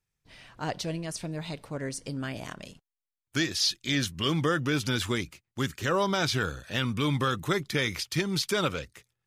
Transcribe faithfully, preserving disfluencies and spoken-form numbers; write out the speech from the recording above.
uh, joining us from their headquarters in Miami. This is Bloomberg Business Week with Carol Massar and Bloomberg Quick Takes Tim Stenovec.